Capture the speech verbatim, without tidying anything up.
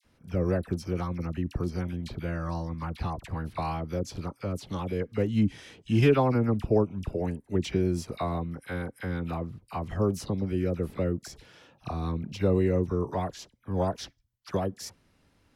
the records that I'm going to be presenting today are all in my top twenty-five. That's not, that's not it. But you you hit on an important point, which is, um, and, and I've I've heard some of the other folks, um, Joey over at Rock Rock Strikes